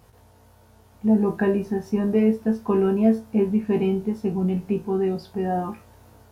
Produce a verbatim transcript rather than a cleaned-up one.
La localización de estas colonias es diferente según el tipo de hospedador.